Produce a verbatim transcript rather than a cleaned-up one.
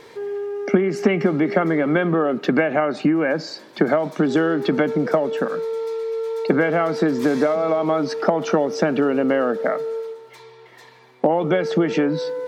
Please think of becoming a member of Tibet House U S to help preserve Tibetan culture. Tibet House is the Dalai Lama's cultural center in America. All best wishes.